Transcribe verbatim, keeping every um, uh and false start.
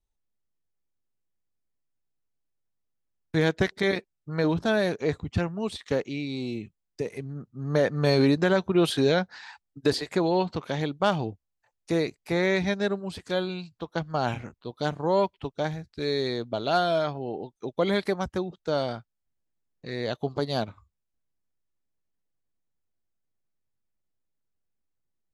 Fíjate que me gusta e- escuchar música y te- m- me, me brinda la curiosidad decir que vos tocas el bajo. ¿Qué, qué género musical tocas más? ¿Tocas rock? ¿Tocas este, baladas? ¿O, o- o cuál es el que más te gusta eh, acompañar?